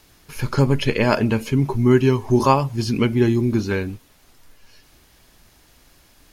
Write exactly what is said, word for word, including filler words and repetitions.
verkörperte er in der Filmkomödie "Hurra, wir sind mal wieder Junggesellen".